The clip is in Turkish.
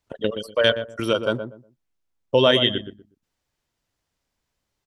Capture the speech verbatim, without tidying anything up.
Hani orası bayağı meşhur zaten. Kolay geliyor.